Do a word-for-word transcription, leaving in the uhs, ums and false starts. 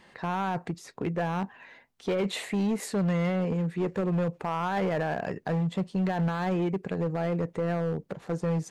de se cuidar, que é difícil, né? Eu via pelo meu pai, era, a gente tinha que enganar ele para levar ele até para fazer um